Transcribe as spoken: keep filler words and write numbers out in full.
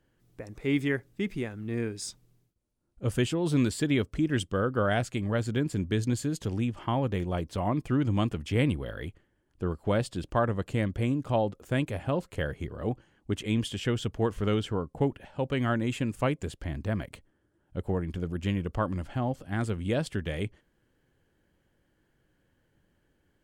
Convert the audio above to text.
Ben Paviour, V P M News. Officials in the city of Petersburg are asking residents and businesses to leave holiday lights on through the month of January. The request is part of a campaign called Thank a Healthcare Hero, which aims to show support for those who are, quote, helping our nation fight this pandemic. According to the Virginia Department of Health, as of yesterday,